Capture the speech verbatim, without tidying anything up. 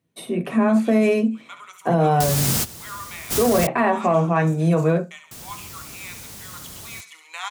取咖啡，嗯，作为爱好的话，你有没有